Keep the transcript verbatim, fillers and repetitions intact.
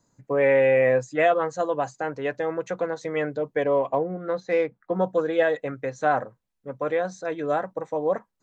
Pues ya he avanzado bastante, ya tengo mucho conocimiento, pero aún no sé cómo podría empezar. ¿Me podrías ayudar, por favor?